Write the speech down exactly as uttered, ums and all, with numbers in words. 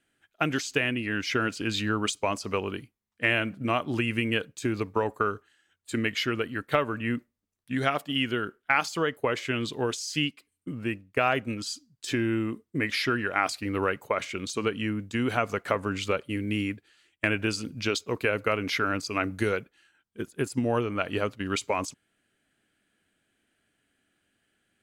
understanding your insurance is your responsibility and not leaving it to the broker to make sure that you're covered. You you have to either ask the right questions or seek the guidance to make sure you're asking the right questions so that you do have the coverage that you need. And it isn't just, okay, I've got insurance and I'm good. It's, it's more than that. You have to be responsible.